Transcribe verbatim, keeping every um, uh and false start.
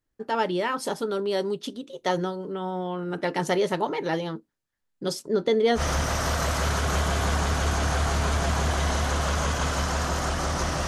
tanta variedad, o sea, son hormigas muy chiquititas, no, no, no te alcanzarías a comerlas, digamos. No, s- no tendrías